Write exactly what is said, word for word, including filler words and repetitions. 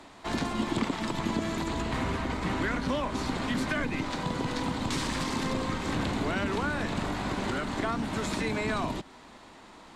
We are close. Keep steady. Well, well. You have come to see me off.